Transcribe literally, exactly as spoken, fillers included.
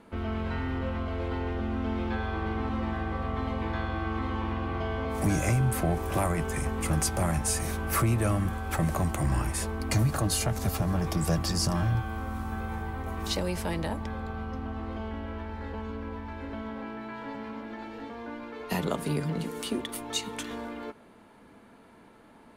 We aim for clarity, transparency, freedom from compromise. Can we construct a family to that design? Shall we find out? I love you and your beautiful children.